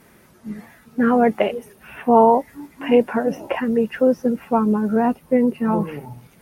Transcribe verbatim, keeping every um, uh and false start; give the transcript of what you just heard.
Nowadays, four papers can be chosen from a wide range of